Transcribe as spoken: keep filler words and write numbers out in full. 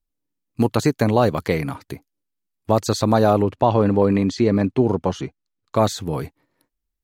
Mutta sitten laiva keinahti. Vatsassa majaillut pahoinvoinnin siemen turposi, kasvoi.